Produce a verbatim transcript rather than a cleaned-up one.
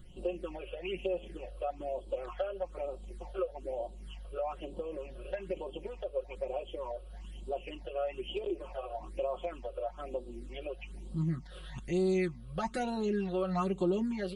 Dentro muy felices, estamos trabajando para disfrutarlo como lo hacen todos los integrantes, por supuesto, porque para eso la gente la eligió y está trabajando, trabajando muy bien. Uh-huh. eh, ¿Va a estar el gobernador Colombia?